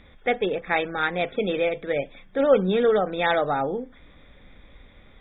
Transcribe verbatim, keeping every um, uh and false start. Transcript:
သက်သေအခိုင်အမာနဲ့ဖြစ်နေတဲ့အတွက်သူတို့ငြင်းလို့တော့မရတော့ပါဘူး။